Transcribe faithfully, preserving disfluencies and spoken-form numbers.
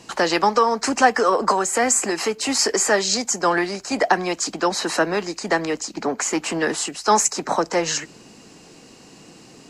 Pendant toute la grossesse, le fœtus s'agite dans le liquide amniotique, dans ce fameux liquide amniotique. Donc c'est une substance qui protège